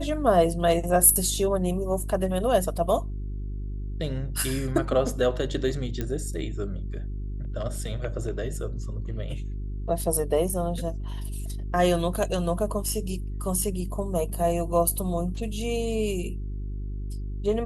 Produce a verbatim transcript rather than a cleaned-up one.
demais, mas assistir o anime eu vou ficar devendo essa, tá bom? Sim, e o Macross Delta é de dois mil e dezesseis, amiga. Então, assim, vai fazer dez anos ano que vem. Vai fazer dez anos já. Aí eu nunca, eu nunca consegui, consegui com mecha. Eu gosto muito de, de